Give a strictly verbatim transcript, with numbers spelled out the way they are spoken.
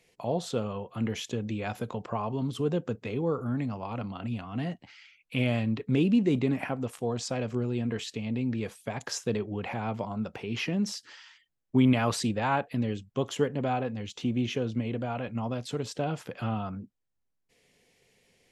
also understood the ethical problems with it, but they were earning a lot of money on it. And maybe they didn't have the foresight of really understanding the effects that it would have on the patients. We now see that, and there's books written about it, and there's T V shows made about it and all that sort of stuff. Um,